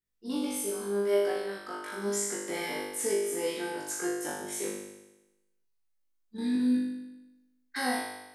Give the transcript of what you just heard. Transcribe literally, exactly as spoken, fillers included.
いいですよ、ハムベーカリーなんか楽しくて、ついついいろいろ作っちゃうんですよ。うーん。はい。